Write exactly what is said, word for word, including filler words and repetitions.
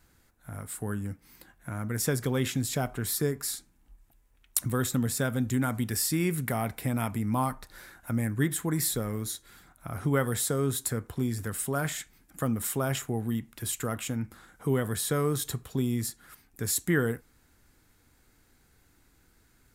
uh, for you. Uh, but it says Galatians chapter six, verse number seven, do not be deceived. God cannot be mocked. A man reaps what he sows. Uh, whoever sows to please their flesh, from the flesh will reap destruction. Whoever sows to please the Spirit